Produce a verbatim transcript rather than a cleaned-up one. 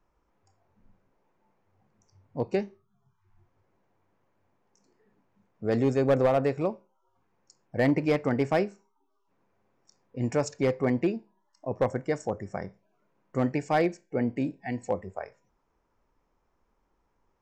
Okay, values एक बार दोबारा देख लो। रेंट की है ट्वेंटी फाइव, इंटरेस्ट की है ट्वेंटी और प्रॉफिट की है forty five. Twenty five, twenty and forty five.